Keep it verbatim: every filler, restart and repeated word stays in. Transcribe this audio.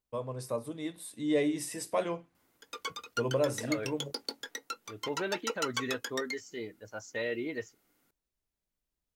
fama nos Estados Unidos e aí se espalhou pelo Brasil, é, pelo mundo. Eu tô vendo aqui, cara, o diretor desse, dessa série, desse,